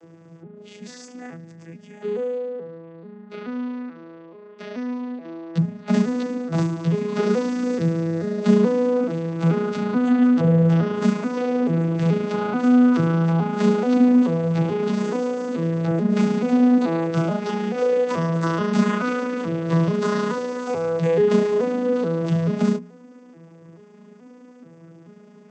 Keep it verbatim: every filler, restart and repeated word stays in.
She slept again.